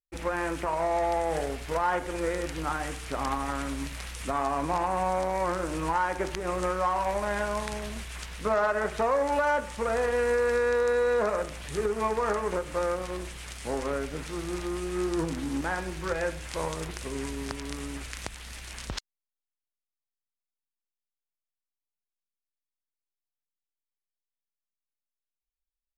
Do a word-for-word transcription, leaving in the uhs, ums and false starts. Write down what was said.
went off like a midnight charm, the morn like a funeral knell, but her soul had fled to a world above, for the room and bread for the food.